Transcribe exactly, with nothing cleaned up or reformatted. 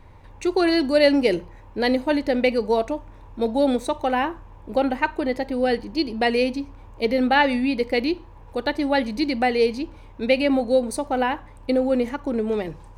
cukalel gorel ngel nani holita mbege goto mo gomu sokola gondo hakkunde tati walji didi baleji eden mbawi wiide kadi ko tati walji didi baleji mbege mo gomu sokola ina woni hakkunde mumen